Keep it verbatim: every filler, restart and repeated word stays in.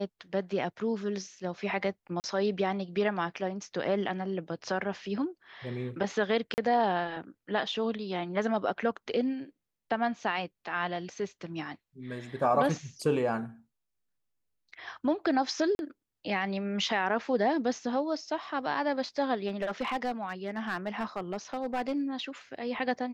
بدي ابروفلز لو في حاجات مصايب يعني كبيرة مع كلاينتس تقال انا اللي بتصرف فيهم. جميل. بس غير كده لا، شغلي يعني لازم ابقى كلوكت ان ثماني ساعات على السيستم يعني. مش بتعرفي بس تفصلي يعني؟ ممكن افصل، يعني مش هيعرفوا ده، بس هو الصح بقى قاعدة بشتغل يعني. لو في حاجة معينة هعملها اخلصها وبعدين اشوف اي حاجة تانية.